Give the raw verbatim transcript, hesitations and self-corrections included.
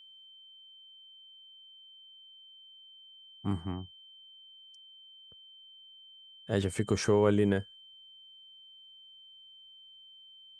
Uhum. É, já fica o show ali, né?